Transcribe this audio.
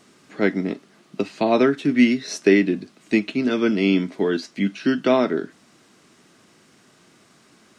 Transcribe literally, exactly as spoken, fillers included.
Pregnant. The father-to-be stated, thinking of a name for his future daughter.